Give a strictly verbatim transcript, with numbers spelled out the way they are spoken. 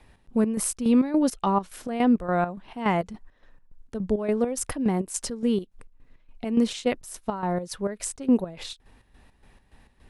When the steamer was off Flamborough Head, the boilers commenced to leak, and the ship's fires were extinguished.